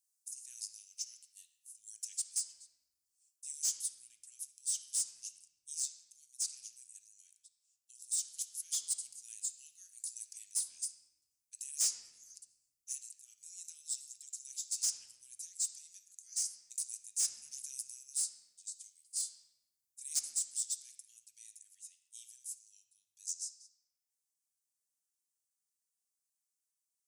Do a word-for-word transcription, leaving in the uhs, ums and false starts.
fifty thousand dollars truck and four text messages. Dealerships are running profitable service centers with easy appointment scheduling and reminders. Local service professionals keep clients longer and collect payments faster. But Dennis said it worked. I had a million dollars in overdue collections. He sent everyone a text payment request and collected seven hundred thousand dollars in just two weeks. Today's consumers expect on-demand everything, even from local businesses.